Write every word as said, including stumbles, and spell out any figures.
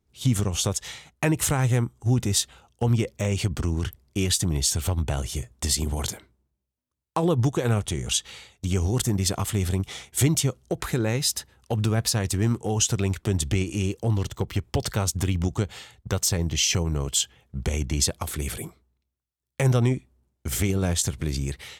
Guy Verhofstadt. En ik vraag hem hoe het is om je eigen broer eerste minister van België te zien worden. Alle boeken en auteurs die je hoort in deze aflevering vind je opgelijst op de website wim oosterlink punt b e onder het kopje podcast drie boeken. Dat zijn de show notes bij deze aflevering. En dan nu veel luisterplezier